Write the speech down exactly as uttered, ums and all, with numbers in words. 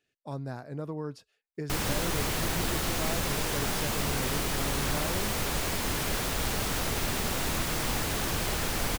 on that? In other words, is it better that two people survive instead of seven or eight or nine?